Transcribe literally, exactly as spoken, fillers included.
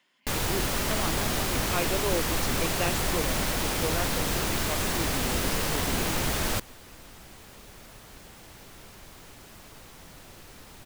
Bu tamamen hani faydalı olduğu için egzersiz olarak, sporu olarak da tavsiye ediyorum.